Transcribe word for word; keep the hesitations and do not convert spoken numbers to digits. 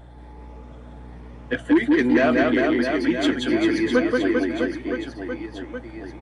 If we can navigate each of these